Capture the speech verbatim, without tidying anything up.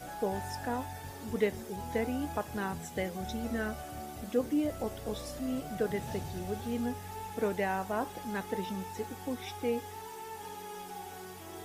Polska bude v úterý patnáctého října v době od osmi do deseti hodin prodávat na tržnici u pošty